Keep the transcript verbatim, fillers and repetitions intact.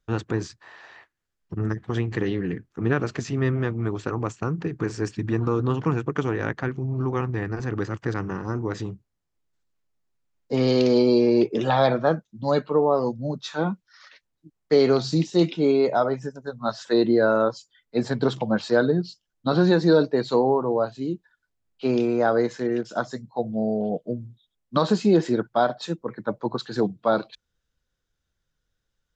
cosas, pues una cosa increíble. A mí la verdad es que sí me, me, me gustaron bastante. Pues estoy viendo, ¿no conoces por casualidad acá algún lugar donde venden cerveza artesanal, algo así? Eh, la verdad, no he probado mucha, pero sí sé que a veces hacen unas ferias en centros comerciales. No sé si ha sido al Tesoro o así, que a veces hacen como un, no sé si decir parche, porque tampoco es que sea un parche,